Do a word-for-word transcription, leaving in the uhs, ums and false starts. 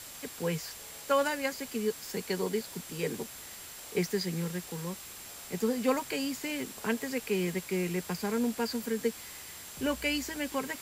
Pues todavía se quedó, se quedó discutiendo este señor de color. Entonces yo lo que hice, antes de que, de que le pasaran un paso enfrente, lo que hice mejor de